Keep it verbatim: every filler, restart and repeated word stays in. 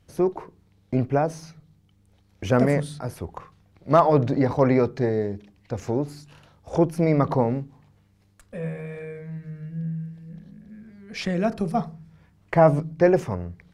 סוק, in place, jamais עסוק. מה עוד יכול להיות תפוס, חוץ ממקום? שאלה טובה. קו טלפון.